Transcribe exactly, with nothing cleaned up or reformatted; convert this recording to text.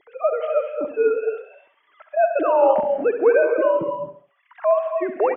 Liquid Emerald!